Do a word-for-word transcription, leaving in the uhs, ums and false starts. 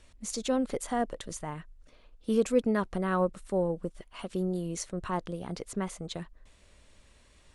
Mister John Fitzherbert was there. He had ridden up an hour before with heavy news from Padley and its messenger.